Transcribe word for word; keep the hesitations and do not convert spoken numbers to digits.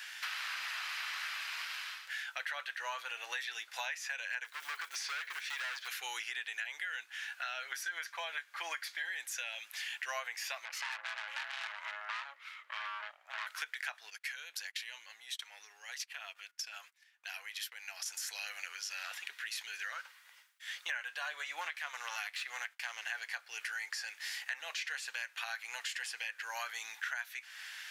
I tried to drive it at a leisurely pace, had a, had a good look at the circuit a few days before we hit it in anger, and uh, it was it was quite a cool experience um, driving something. I clipped a couple of the curbs actually. I'm, I'm used to my little race car, but um, no, we just went nice and slow, and it was uh, I think a pretty smooth ride. You know, today where you want to come and relax, you want to come and have a couple of drinks and, and not stress about parking, not stress about driving, traffic.